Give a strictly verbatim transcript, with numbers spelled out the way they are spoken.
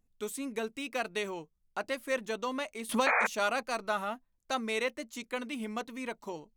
ਤੁਸੀਂ ਗ਼ਲਤੀ ਕਰਦੇ ਹੋ ਅਤੇ ਫਿਰ ਜਦੋਂ ਮੈਂ ਇਸ ਵੱਲ ਇਸ਼ਾਰਾ ਕਰਦਾ ਹਾਂ ਤਾਂ ਮੇਰੇ 'ਤੇ ਚੀਕਣ ਦੀ ਹਿੰਮਤ ਵੀ ਰੱਖੋ।